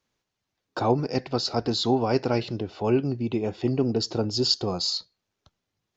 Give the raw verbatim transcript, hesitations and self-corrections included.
Kaum etwas hatte so weitreichende Folgen wie die Erfindung des Transistors.